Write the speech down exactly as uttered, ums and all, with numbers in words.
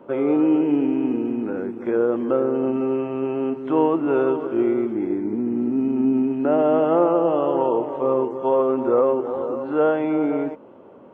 إنك من تدخل النار فقد أخزيته